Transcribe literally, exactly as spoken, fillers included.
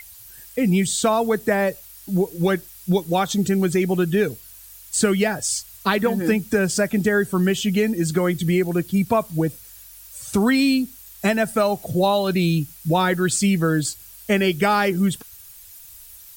And you saw what that what what Washington was able to do. So, yes, I don't mm-hmm. think the secondary for Michigan is going to be able to keep up with three N F L quality wide receivers and a guy who's